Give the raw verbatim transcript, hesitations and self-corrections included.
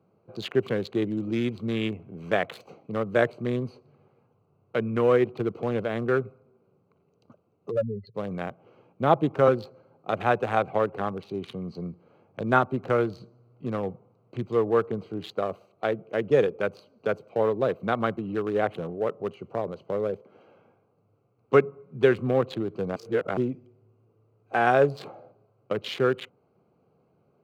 description I just gave you leaves me vexed. You know what vexed means? Annoyed to the point of anger. Let me explain that. Not because I've had to have hard conversations and, and not because, you know, people are working through stuff. I, I get it. That's that's part of life. And that might be your reaction. What What's your problem? It's part of life. But there's more to it than that. As a church